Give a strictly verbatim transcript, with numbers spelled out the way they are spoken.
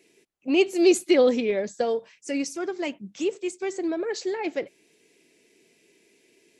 needs me still here. So, so you sort of like give this person mamash life, and